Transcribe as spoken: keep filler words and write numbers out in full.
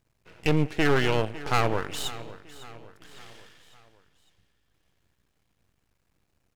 imperial powers.